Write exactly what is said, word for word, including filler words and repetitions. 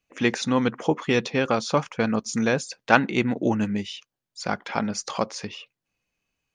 Netflix nur mit proprietärer Software nutzen lässt, dann eben ohne mich, sagt Hannes trotzig.